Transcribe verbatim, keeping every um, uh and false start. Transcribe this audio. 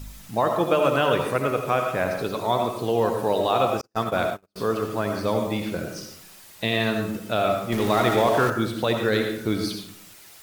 Marco Bellinelli, friend of the podcast, is on the floor for a lot of this comeback when the Spurs are playing zone defense. And, uh, you know, Lonnie Walker, who's played great, who's